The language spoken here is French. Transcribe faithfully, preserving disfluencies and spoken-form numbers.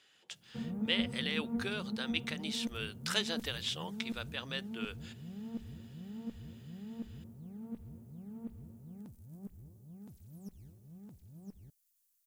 Mais elle est au cœur d'un mécanisme très intéressant qui va permettre de...